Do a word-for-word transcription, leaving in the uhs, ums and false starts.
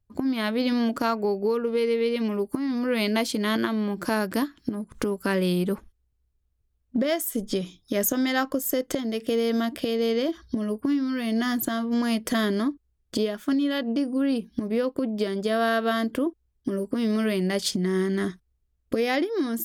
amakumi abiri mu mukaaga ogw'olubereberye mu lukumi mu lwenda kinaana mu mukaaga n'okutuuka leero. Besigye yasomera ku ssettendekero e Makerere mu lukumi mu lwenda nsanvu mu etaano gye yafunira diguli mu by'okujjanjaba abantu mu lukumi mu lwenda kinaana. Bwe yali mu nsi